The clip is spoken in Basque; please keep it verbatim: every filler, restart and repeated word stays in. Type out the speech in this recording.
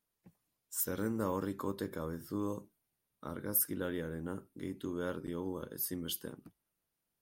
Zerrenda horri Kote Cabezudo argazkilariarena gehitu behar diogu ezinbestean.